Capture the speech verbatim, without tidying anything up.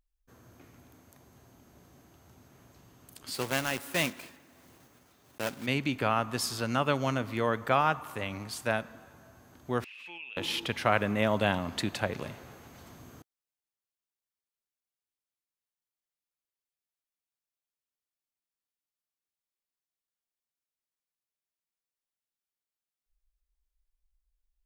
So then I think that maybe, God, this is another one of your God things that we're foolish to try to nail down too tightly.